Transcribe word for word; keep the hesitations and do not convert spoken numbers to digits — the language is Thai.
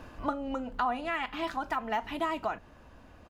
มึงมึงเอาง่ายๆให้เขาจำแรปให้ได้ก่อน